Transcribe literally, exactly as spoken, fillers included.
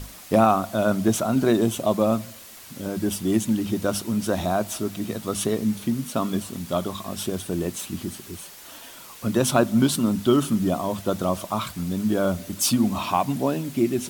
Ja, äh, das andere ist aber äh, das Wesentliche, dass unser Herz wirklich etwas sehr Empfindsames und dadurch auch sehr Verletzliches ist. Und deshalb müssen und dürfen wir auch darauf achten, wenn wir Beziehung haben wollen, geht es